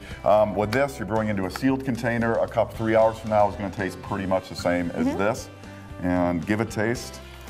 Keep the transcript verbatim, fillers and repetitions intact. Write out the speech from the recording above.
Um, with this, you're brewing into a sealed container. A cup three hours from now is going to taste pretty much the same as mm-hmm. this. And give it a taste.